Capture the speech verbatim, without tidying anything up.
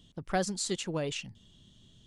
the present situation.